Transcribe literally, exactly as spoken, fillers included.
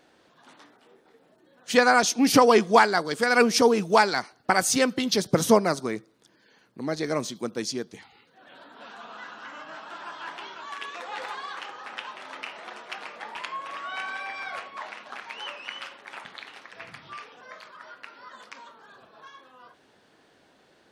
Fui a dar un show a Iguala, güey. Fui a dar un show a Iguala para cien pinches personas, güey. Nomás llegaron cincuenta y siete.